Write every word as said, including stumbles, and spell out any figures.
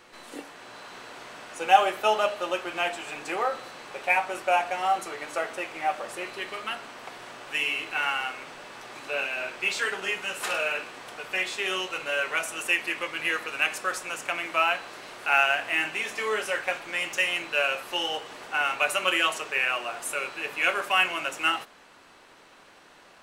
So now we've filled up the liquid nitrogen dewar. The cap is back on, so we can start taking off our safety equipment. The, um, the, be sure to leave this, uh, the face shield and the rest of the safety equipment here for the next person that's coming by. Uh, and these dewars are kept maintained uh, full uh, by somebody else at the A L S. So if you ever find one that's not